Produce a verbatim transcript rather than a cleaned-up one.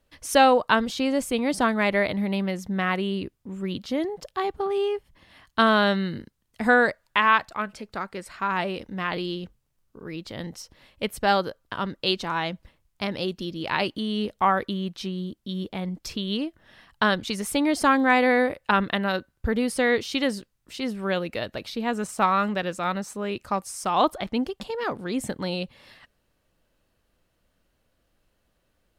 So um, she's a singer-songwriter, and her name is Maddie Regent, I believe. Um, her at on TikTok is Hi Maddie Regent. It's spelled um, H I M A D D I E R E G E N T. Um, she's a singer-songwriter um, and a producer. She does She's really good. Like, she has a song that is honestly called Salt. I think it came out recently.